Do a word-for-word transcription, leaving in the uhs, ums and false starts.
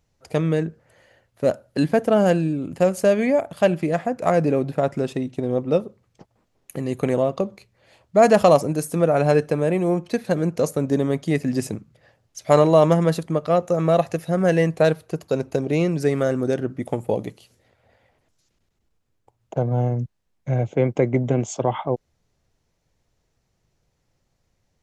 تكمل. فالفترة الثلاث أسابيع خل في أحد عادي، لو دفعت له شيء كذا مبلغ إنه يكون يراقبك. بعدها خلاص أنت استمر على هذه التمارين وبتفهم أنت أصلا ديناميكية الجسم. سبحان الله، مهما شفت مقاطع ما راح تفهمها لين تعرف تتقن التمرين زي ما المدرب بيكون فوقك. تمام. آه، فهمتك جدا الصراحة.